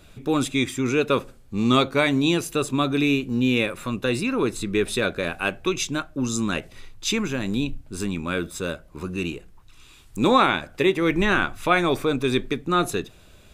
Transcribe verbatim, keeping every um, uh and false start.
японских сюжетов наконец-то смогли не фантазировать себе всякое, а точно узнать, чем же они занимаются в игре. Ну а третьего дня Final Fantasy пятнадцать